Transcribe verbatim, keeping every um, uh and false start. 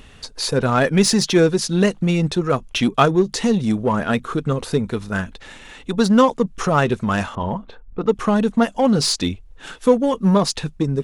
said I. "Missus Jervis, let me interrupt you. I will tell you why I could not think of that. It was not the pride of my heart, but the pride of my honesty. For what must have been the